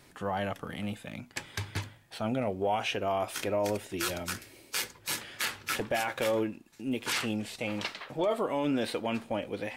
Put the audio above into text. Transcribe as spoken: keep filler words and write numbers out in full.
dried up or anything. So I'm going to wash it off, get all of the um, tobacco, nicotine stains. Whoever owned this at one point was a